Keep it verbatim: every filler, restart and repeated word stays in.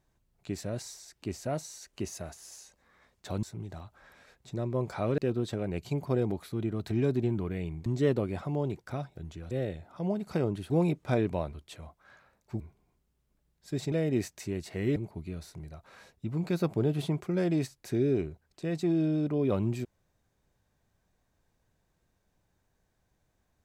quizás, quizás, quizás. 전습니다. 지난번 가을 때도 제가 네킹콜의 목소리로 들려드린 노래인 문제덕의 하모니카 연주였는데 하모니카 연주 구공이팔 번 좋죠. 쓰신 플레이리스트의 제일 곡이었습니다. 이분께서 보내주신 플레이리스트 재즈로 연주